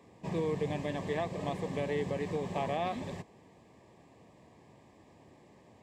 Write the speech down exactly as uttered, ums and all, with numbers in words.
Itu dengan banyak pihak termasuk dari Barito Utara.